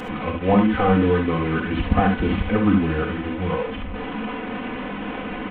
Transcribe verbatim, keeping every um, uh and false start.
of one kind or another is practiced everywhere in the world.